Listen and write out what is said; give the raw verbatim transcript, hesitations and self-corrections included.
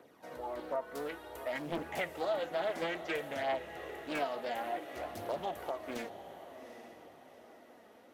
more properly. And, and plus, not mention that, you know, that, you know, Bumble Puppy